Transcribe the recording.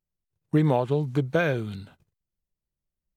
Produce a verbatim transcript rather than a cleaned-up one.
Remodel the bone.